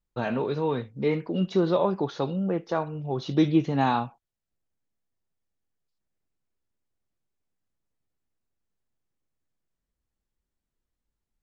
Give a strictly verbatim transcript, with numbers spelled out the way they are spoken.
ở Hà Nội thôi nên cũng chưa rõ cái cuộc sống bên trong Hồ Chí Minh như thế nào.